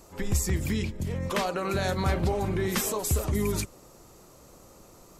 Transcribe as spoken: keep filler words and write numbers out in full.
P C V, God don't let my boundaries, so so use